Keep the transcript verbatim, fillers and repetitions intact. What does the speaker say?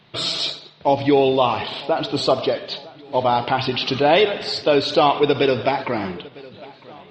of your life. That's the subject of our passage today. Let's though start with a bit of background.